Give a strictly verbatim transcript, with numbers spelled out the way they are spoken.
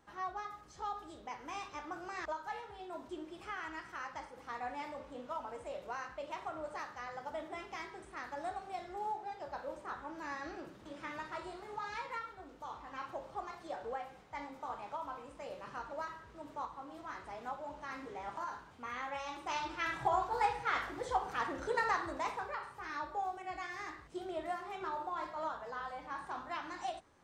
ถ้าว่าชอบหญิงแบบแม่แอปมากๆแล้วก็ยังมีหนุ่มพิมพิธานะคะแต่สุดท้ายแล้วเนี่ยหนุ่มพิมก็ออกมาปฏิเสธว่าเป็นแค่คนรู้จักกันแล้วก็เป็นเพื่อนกันปรึกษากันเรื่องโรงเรียนลูกเรื่องเกี่ยวกับลูกสาวเท่านั้นอีกครั้งนะคะยังไม่ไว้รับหนุ่มต่อธนภพเข้ามาเกี่ยวด้วยแต่หนุ่มต่อเนี่ยก็ออกมาปฏิเสธนะคะเพราะว่าหนุ่มต่อเขามีหวานใจนอกวงการอยู่แล้วก็มาแรงแซงทางโค้งก็เลยค่ะคุณผู้ชมค่ะถึงขึ้นอันดับหนึ่งได้สำหรับสาวโบเมลดาที่มีเรื่องให้เมาส์มอยตลอดเวลาเลยค่ะสำหรับนางเอก